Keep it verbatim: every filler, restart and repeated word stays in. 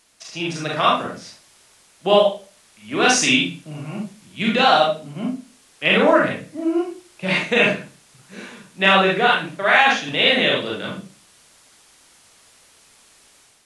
teams in the conference. Well, U S C, mm-hmm. U W, mm-hmm. and Oregon. Mm-hmm. Okay. Now they've gotten thrashed and manhandled in them.